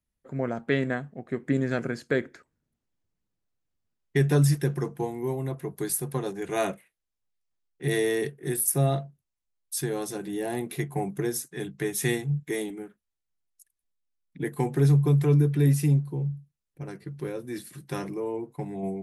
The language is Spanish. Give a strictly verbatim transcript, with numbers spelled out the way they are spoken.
como la pena o qué opines al respecto. ¿Qué tal si te propongo una propuesta para cerrar? Eh, esta se basaría en que compres el P C gamer, le compres un control de Play cinco para que puedas disfrutarlo como